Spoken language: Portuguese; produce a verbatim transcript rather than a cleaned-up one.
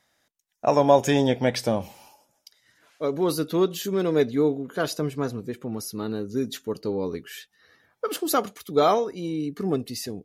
Alô, maltinha, como é que estão? Boas a todos, o meu nome é Diogo, cá estamos mais uma vez para uma semana de Desportaólicos. Vamos começar por Portugal e por uma notícia